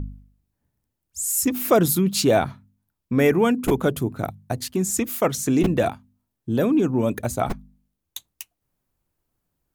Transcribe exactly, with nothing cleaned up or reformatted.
Siffar zuciya mai ruwan toka-toka a cikin siffar silinda launin ruwan ƙasa.